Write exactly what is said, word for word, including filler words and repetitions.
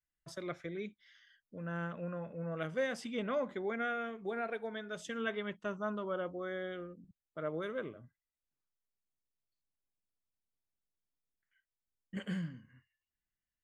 hacerla feliz, una, uno, uno las ve. Así que no, qué buena, buena recomendación la que me estás dando para poder, para poder verla.